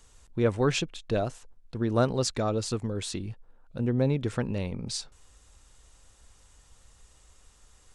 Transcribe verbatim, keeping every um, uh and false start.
We have worshipped Death, the relentless goddess of mercy, under many different names.